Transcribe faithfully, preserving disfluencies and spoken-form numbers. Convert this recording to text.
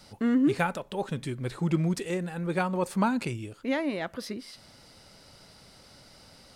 Mm-hmm. Je gaat daar toch natuurlijk met goede moed in en we gaan er wat van maken hier. Ja, ja, ja, precies.